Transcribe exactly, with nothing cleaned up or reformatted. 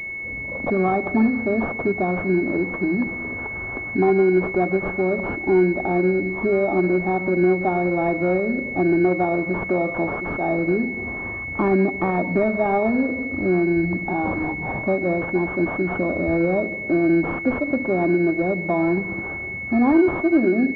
July twenty-fifth, two thousand eighteen. My name is Deborah Schwartz, and I'm here on behalf of the Mill Valley Library and the Mill Valley Historical Society. I'm at Bear Valley in um, Point Reyes National Seashore area, and specifically I'm in the Red Barn, and I'm sitting